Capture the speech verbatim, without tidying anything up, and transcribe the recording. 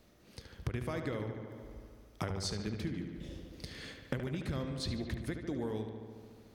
But if I go, I will send him to you. And when he comes, he will convict the world